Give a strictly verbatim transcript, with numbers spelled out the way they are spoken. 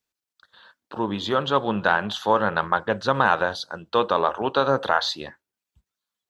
Provisions abundants foren emmagatzemades en tota la ruta de Tràcia.